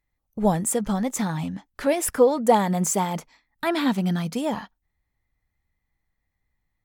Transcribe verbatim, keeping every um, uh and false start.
Once upon a time, Chris called Dan and said, "I'm having an idea."